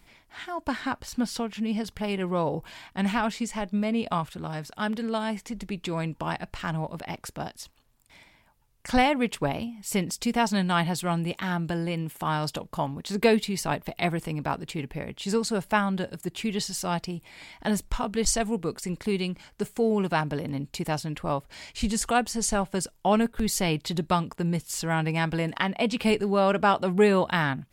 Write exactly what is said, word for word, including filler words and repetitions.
how perhaps misogyny has played a role and how she's had many afterlives, I'm delighted to be joined by a panel of experts. Claire Ridgway, since two thousand nine, has run the anne boleyn files dot com, which is a go-to site for everything about the Tudor period. She's also a founder of the Tudor Society and has published several books, including The Fall of Anne Boleyn in two thousand twelve. She describes herself as on a crusade to debunk the myths surrounding Anne Boleyn and educate the world about the real Anne.